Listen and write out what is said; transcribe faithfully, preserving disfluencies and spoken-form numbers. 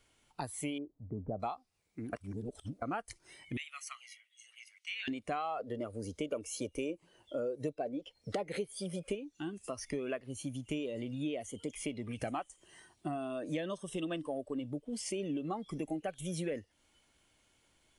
assez de GABA, du glutamate, mais il va s'en résulter un état de nervosité, d'anxiété, euh, de panique, d'agressivité, hein, parce que l'agressivité elle est liée à cet excès de glutamate. Euh, il y a un autre phénomène qu'on reconnaît beaucoup, c'est le manque de contact visuel.